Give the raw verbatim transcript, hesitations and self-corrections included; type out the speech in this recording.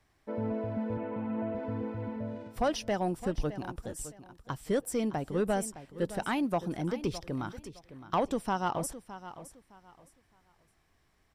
Vollsperrung für Brückenabriss. A vierzehn bei Gröbers wird für ein Wochenende dicht gemacht. Autofahrer aus